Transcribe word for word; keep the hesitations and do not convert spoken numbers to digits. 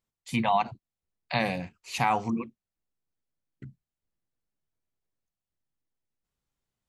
คีดอสเออชาวฮุรุต